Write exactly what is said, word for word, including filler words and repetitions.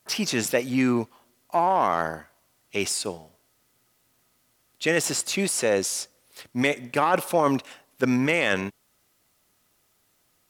teaches that you are a soul. Genesis two says, God formed the man